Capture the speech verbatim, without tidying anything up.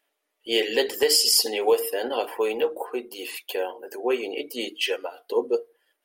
Yella-d d asissen iwatan ɣef wayen akk i d-yefka d wayen i d-yeǧǧa Meɛtub.